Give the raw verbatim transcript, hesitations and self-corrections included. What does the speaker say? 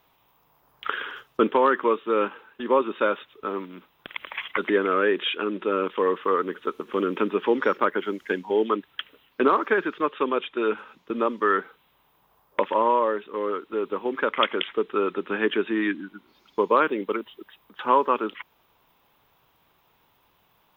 When Pádraig was uh, he was assessed um, at the N R H and uh, for for an, for an intensive home care package and came home. And in our case, it's not so much the the number of hours or the, the home care package that the, that the H S E is providing, but it's, it's it's how that is